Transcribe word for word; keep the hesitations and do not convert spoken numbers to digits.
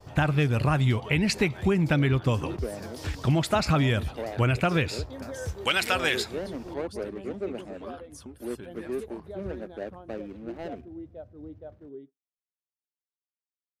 Tarde de radio en este Cuéntamelo Todo. ¿Cómo estás, Javier? Buenas tardes. Buenas tardes.